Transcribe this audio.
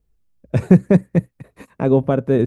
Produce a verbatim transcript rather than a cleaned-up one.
Hago parte de